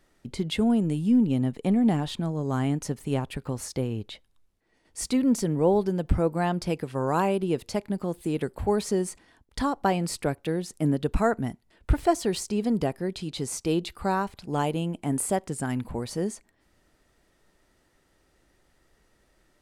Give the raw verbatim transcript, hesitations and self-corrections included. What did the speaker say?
to join the Union of International Alliance of Theatrical Stage. Students enrolled in the program take a variety of technical theater courses taught by instructors in the department. Professor Stephen Decker teaches stagecraft, lighting, and set design courses.